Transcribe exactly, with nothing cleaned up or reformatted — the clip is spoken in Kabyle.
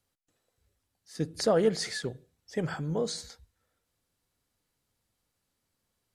Tetteɣ yal seksu, timḥemmeṣt.